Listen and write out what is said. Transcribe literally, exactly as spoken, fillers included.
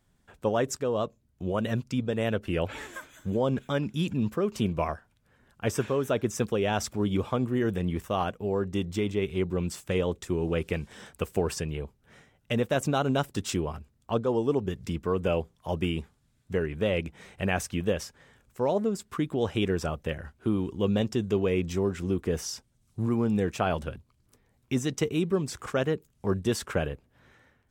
The lights go up, one empty banana peel, one uneaten protein bar. I suppose I could simply ask, were you hungrier than you thought, or did J J. Abrams fail to awaken the Force in you? And if that's not enough to chew on, I'll go a little bit deeper, though I'll be very vague, and ask you this. For all those prequel haters out there who lamented the way George Lucas ruined their childhood, is it to Abrams' credit or discredit